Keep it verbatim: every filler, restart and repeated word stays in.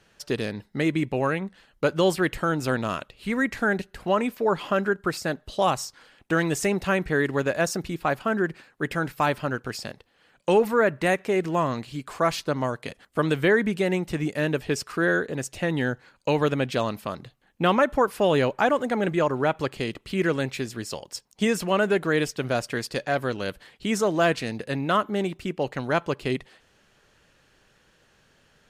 in may be boring, but those returns are not. He returned twenty-four hundred percent plus during the same time period where the S and P five hundred returned five hundred percent. Over a decade long, he crushed the market from the very beginning to the end of his career and his tenure over the Magellan Fund. Now, my portfolio, I don't think I'm going to be able to replicate Peter Lynch's results. He is one of the greatest investors to ever live. He's a legend, and not many people can replicate